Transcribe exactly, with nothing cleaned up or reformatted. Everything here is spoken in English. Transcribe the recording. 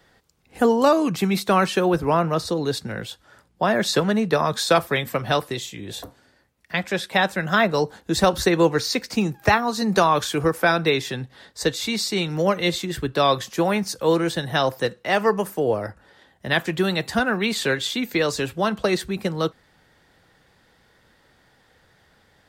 Hello, Jimmy Star Show with Ron Russell listeners. Why are so many dogs suffering from health issues? Actress Katherine Heigl, who's helped save over sixteen thousand dogs through her foundation, said she's seeing more issues with dogs' joints, odors, and health than ever before. And after doing a ton of research, she feels there's one place we can look